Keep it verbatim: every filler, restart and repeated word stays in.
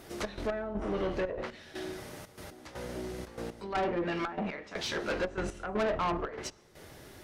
The brown's a little bit lighter than my hair texture, but this is, I want it ombre.